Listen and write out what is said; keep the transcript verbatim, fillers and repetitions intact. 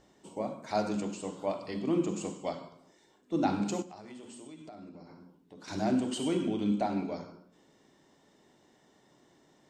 가드 족속과 에브론 족속과 또 남쪽 아위 족속의 땅과 또 가나안 족속의 모든 땅과